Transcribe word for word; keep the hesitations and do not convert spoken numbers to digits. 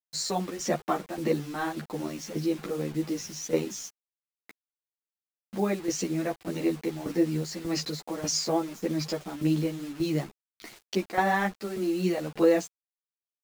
los hombres se apartan del mal, como dice allí en Proverbios dieciséis. Vuelve, Señor, a poner el temor de Dios en nuestros corazones, en nuestra familia, en mi vida. Que cada acto de mi vida lo puedas